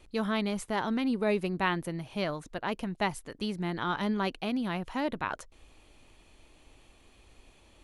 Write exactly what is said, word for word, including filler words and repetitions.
Your Highness, there are many roving bands in the hills, but I confess that these men are unlike any I have heard about.